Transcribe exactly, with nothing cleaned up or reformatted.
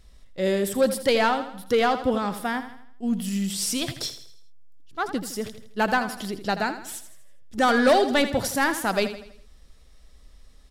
Euh, soit du théâtre, du théâtre pour enfants ou du cirque. Je pense que du cirque. La danse, excusez, la danse. Puis dans l'autre vingt pour cent, ça va être